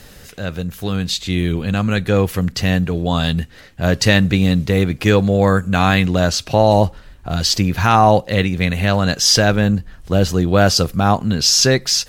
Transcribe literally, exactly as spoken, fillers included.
have influenced you, and I'm going to go from ten to one. Uh, ten being David Gilmour, nine Les Paul, uh, Steve Howe, Eddie Van Halen at seven, Leslie West of Mountain is six,